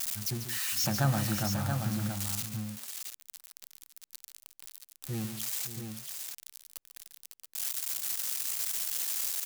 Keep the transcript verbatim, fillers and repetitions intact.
就想干嘛就干嘛，想干嘛就干嘛，嗯，对对。